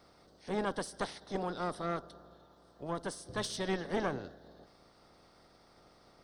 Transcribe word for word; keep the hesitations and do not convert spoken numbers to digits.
حين تستحكم الآفات وتستشري العلل